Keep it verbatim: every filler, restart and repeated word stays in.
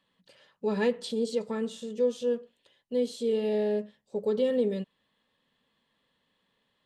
我还挺喜欢吃，就是那些火锅店里面。